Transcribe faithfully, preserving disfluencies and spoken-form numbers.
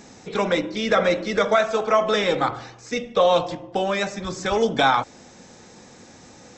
Intrometida, metida, qual é o seu problema? Se toque, ponha-se no seu lugar.